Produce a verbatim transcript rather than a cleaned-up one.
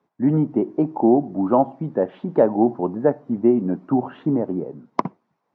L'unité Echo bouge ensuite à Chicago pour désactiver une tour chimérienne.